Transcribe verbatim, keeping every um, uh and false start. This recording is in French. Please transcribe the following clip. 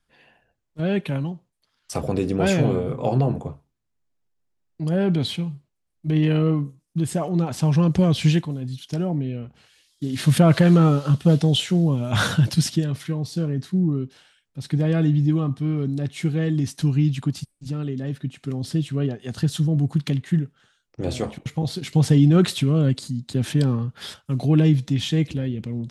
Ouais, carrément. Ça prend des Ouais, dimensions euh, euh, hors normes, quoi. ouais, bien sûr. Mais, euh, mais ça, on a, ça rejoint un peu un sujet qu'on a dit tout à l'heure, mais euh, il faut faire quand même un, un peu attention à, à tout ce qui est influenceur et tout, euh, parce que derrière les vidéos un peu naturelles, les stories du quotidien, les lives que tu peux lancer, tu vois, il y, a il y a très souvent beaucoup de calculs. Bien Euh, tu sûr. vois, je pense, je pense à Inox, tu vois, qui, qui a fait un, un gros live d'échecs là, il y a pas longtemps.